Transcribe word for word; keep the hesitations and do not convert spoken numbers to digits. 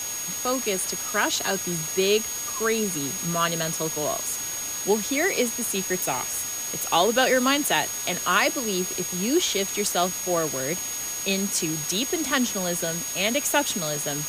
Focus to crush out these big, crazy, monumental goals. Well, here is the secret sauce. It's all about your mindset, and I believe if you shift yourself forward into deep intentionalism and exceptionalism,